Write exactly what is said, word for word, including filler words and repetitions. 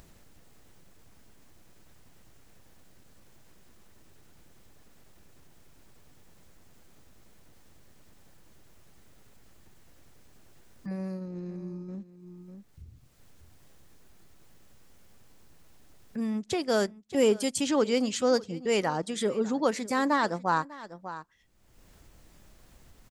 嗯。嗯，这个对，就其实我觉得你说的挺对的啊，就是如果是加拿大的话。